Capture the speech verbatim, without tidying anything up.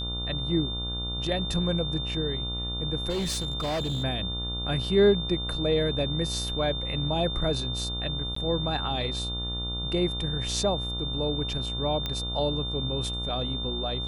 And you, gentlemen of the jury, in the face of God and man, I here declare that Missus Webb, in my presence and before my eyes, gave to herself the blow which has robbed us all of a most valuable life.